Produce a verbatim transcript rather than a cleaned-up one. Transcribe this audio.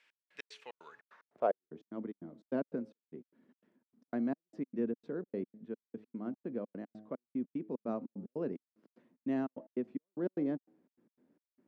this forward? Five years. Nobody knows. That's uncertainty. Time Magazine did a survey just a few months ago and asked quite a few people about mobility. Now, if you're really in,